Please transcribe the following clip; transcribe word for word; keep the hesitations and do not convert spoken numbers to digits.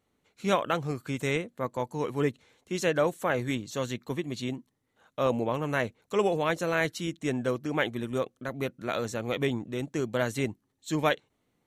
Khi họ đang hừng khí thế và có cơ hội vô địch thì giải đấu phải hủy do dịch cô vít mười chín. Ở mùa bóng năm nay, câu lạc bộ Hoàng Anh Gia Lai chi tiền đầu tư mạnh về lực lượng, đặc biệt là ở dàn ngoại binh đến từ Brazil. Dù vậy,